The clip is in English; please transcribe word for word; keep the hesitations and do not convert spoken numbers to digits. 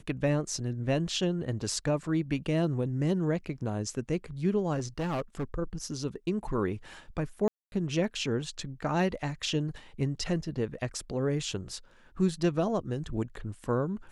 advance in invention and discovery began when men recognized that they could utilize doubt for purposes of inquiry by forming conjectures to guide action in tentative explorations, whose development would confirm